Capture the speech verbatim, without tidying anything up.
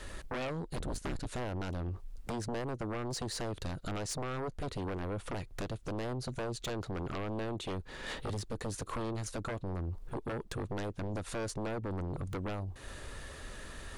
Well, it was that affair, madam. These men are the ones who saved her, and I smile with pity when I reflect that if the names of those gentlemen are unknown to you, it is because the Queen has forgotten them, who ought to have made them the first noblemen of the realm.